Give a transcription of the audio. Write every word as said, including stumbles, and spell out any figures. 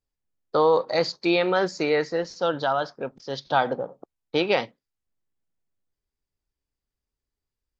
तो H T M L C S S और JavaScript से स्टार्ट करो। ठीक है।